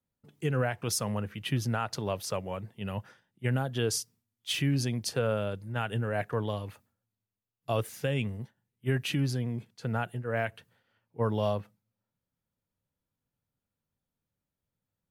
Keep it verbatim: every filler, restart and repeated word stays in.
interact with someone, if you choose not to love someone, you know, you're not just choosing to not interact or love a thing. You're choosing to not interact or love